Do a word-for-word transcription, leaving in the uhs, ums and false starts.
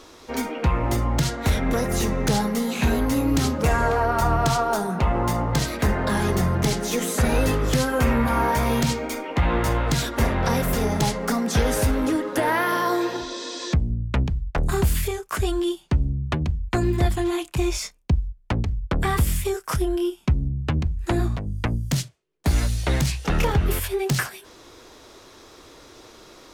But you got me hanging around, and I know that you say you're mine, but I feel like I'm chasing you down. I feel clingy, I'm never like this. I feel clingy now. You got me feeling clingy.